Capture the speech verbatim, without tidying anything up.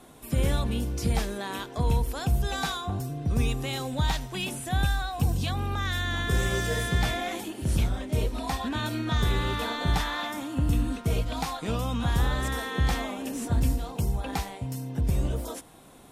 Fill me till I overflow, reaping what we sow. You're mine, my mind. You're mine.